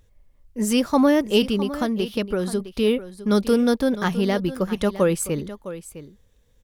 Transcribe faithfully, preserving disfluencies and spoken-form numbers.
যি সময়ত এই তিনিখন দেশে প্ৰযুক্তিৰ নতুন নতুন আহিলা বিকশিত কৰিছিল